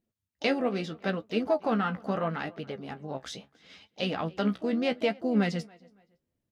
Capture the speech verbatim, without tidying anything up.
Euroviisut peruttiin kokonaan koronaepidemian vuoksi. Ei auttanut kuin miettiä kuumeisesti